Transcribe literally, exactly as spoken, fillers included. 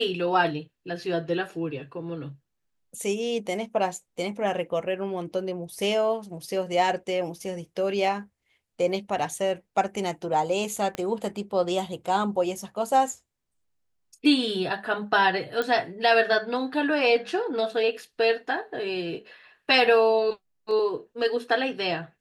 Y lo vale, la ciudad de la furia, ¿cómo no? Sí, tenés para, tenés para recorrer un montón de museos, museos de arte, museos de historia, tenés para hacer parte naturaleza, ¿te gusta tipo días de campo y esas cosas? Sí, acampar, eh, o sea, la verdad nunca lo he hecho, no soy experta, eh, pero uh, me gusta la idea.